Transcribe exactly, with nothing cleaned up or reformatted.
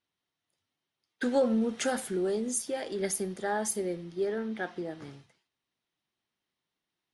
Tuvo mucho afluencia y las entradas se vendieron rápidamente.